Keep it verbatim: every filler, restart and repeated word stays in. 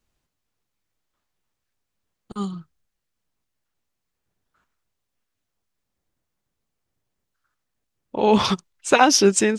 嗯哦，三十斤